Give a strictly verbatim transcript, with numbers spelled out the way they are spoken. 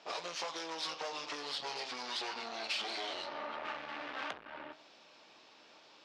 I've been fucking those and popping pills, but I feel it's like a roll so long.